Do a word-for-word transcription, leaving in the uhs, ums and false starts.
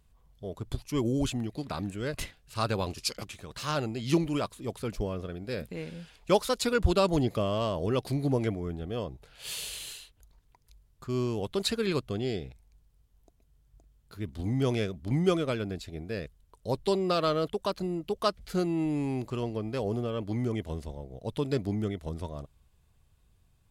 어, 그 북조의 오백오십육 국, 남조의 사 대 왕조 쭉 이렇게 다 하는데 이 정도로 약, 역사를 좋아하는 사람인데 네. 역사책을 보다 보니까 어느 날 궁금한 게 뭐였냐면 그 어떤 책을 읽었더니 그게 문명에 문명에 관련된 책인데 어떤 나라는 똑같은 똑같은 그런 건데 어느 나라는 문명이 번성하고 어떤 데 문명이 번성하나